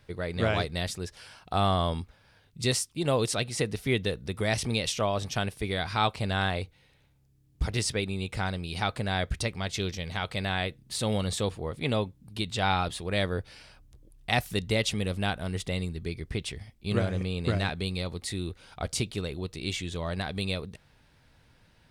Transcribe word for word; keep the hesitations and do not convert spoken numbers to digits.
right now, right. white nationalists. Um, just, you know, it's like you said, the fear, the, the grasping at straws and trying to figure out how can I participate in the economy? How can I protect my children? How can I, so on and so forth, you know, get jobs, whatever, at the detriment of not understanding the bigger picture, you know right, what I mean? And right. not being able to articulate what the issues are, not being able to.